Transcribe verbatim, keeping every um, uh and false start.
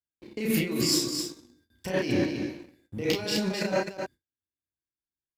if used. thirty. Declaration by the